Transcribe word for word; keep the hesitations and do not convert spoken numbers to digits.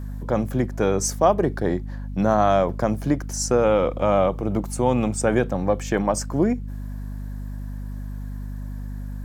конфликта с фабрикой на конфликт с э, продукционным советом вообще Москвы.